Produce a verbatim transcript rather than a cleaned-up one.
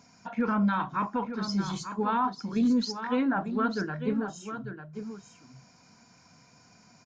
Purana rapporte Purana ces histoires rapporte pour ces illustrer histoires, la voie de la dévotion.